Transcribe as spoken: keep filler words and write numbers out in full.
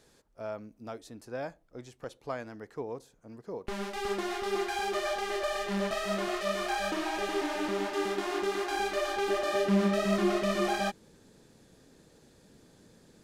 um, notes into there. I just press play and then record and record.